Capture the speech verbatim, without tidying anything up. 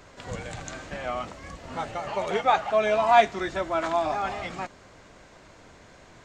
Se on. Hyvä, että oli laituri sen verran alla.